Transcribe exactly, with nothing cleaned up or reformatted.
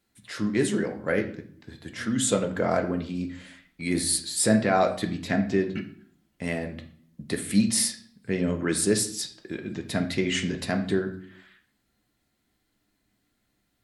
true Israel, right? The, the, the true Son of God, when he is sent out to be tempted and defeats, you know, resists the temptation, the tempter.